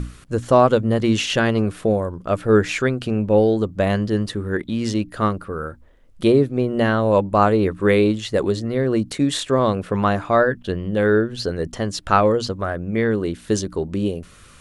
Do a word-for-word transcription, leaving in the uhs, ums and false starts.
The thought of Nettie's shining form, of her shrinking bold abandon to her easy conqueror, gave me now a body of rage that was nearly too strong for my heart and nerves and the tense powers of my merely physical being.